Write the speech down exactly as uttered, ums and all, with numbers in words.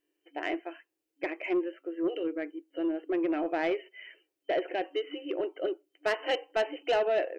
es da einfach gar keine Diskussion darüber gibt, sondern dass man genau weiß, da ist gerade busy und, und was halt, was ich glaube,